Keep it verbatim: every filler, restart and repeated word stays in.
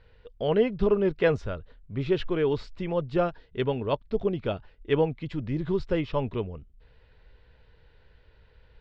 অনেক ধরনের ক্যান্সার, বিশেষ করে অস্থিমজ্জা এবং রক্তকণিকা এবং কিছু দীর্ঘস্থায়ী সংক্রমণ।